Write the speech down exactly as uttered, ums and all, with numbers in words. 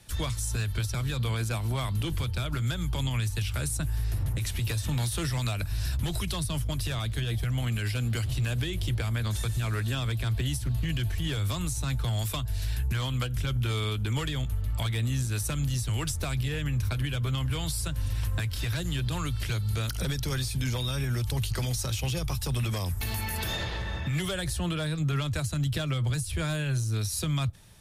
Elle peut servir de réservoir d'eau potable, même pendant les sécheresses. Explication dans ce journal. Moukoutan sans frontières accueille actuellement une jeune burkinabé qui permet d'entretenir le lien avec un pays soutenu depuis vingt-cinq ans. Enfin, le handball club de, de Mauléon organise samedi son All-Star Game. Il traduit la bonne ambiance qui règne dans le club. La météo à l'issue du journal et le temps qui commence à changer à partir de demain. Nouvelle action de, la, de l'intersyndicale brest-sur-aise ce matin.